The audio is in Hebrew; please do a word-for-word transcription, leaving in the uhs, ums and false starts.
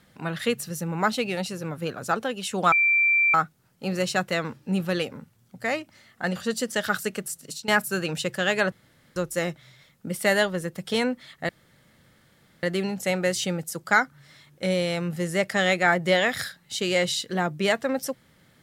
מלחיץ, וזה ממש הגיוני שזה מבהיל. אז אל תרגישו רע עם זה שאתם ניבלים, אוקיי? אני חושבת שצריך להחזיק את שני הצדדים, שכרגע זאת זה בסדר וזה תקין. הילדים נמצאים באיזושהי מצוקה, וזה כרגע הדרך שיש להביע את המצוקה